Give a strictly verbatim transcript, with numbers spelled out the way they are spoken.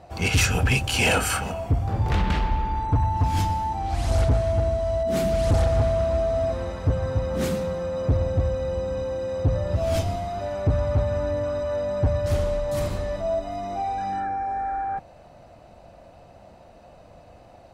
You should be careful.